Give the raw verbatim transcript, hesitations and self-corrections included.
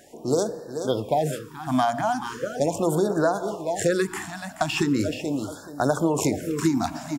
למרכז המעגל, ואנחנו עוברים לחלק השני. אנחנו הולכים פנימה.